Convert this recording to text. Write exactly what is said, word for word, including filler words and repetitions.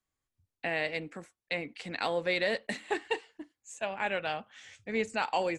uh, and, perf- and can elevate it. So I don't know. Maybe it's not always